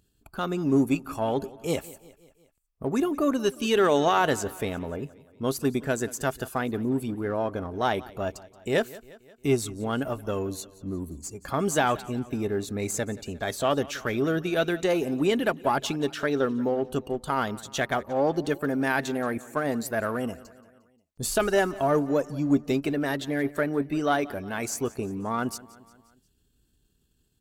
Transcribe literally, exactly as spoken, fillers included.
upcoming movie called If. Well, we don't go to the theater a lot as a family, mostly because it's tough to find a movie we're all gonna like, but If is one of those movies. It comes out in theaters May seventeenth. I saw the trailer the other day, and we ended up watching the trailer multiple times to check out all the different imaginary friends that are in it. Some of them are what you would think an imaginary friend would be like, a nice-looking monster